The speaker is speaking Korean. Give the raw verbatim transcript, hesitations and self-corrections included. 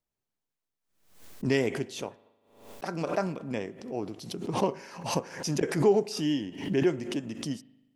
네, 그쵸. 딱, 딱, 네, 어, 진짜, 어, 어, 진짜 그거 혹시 매력 느끼, 느끼,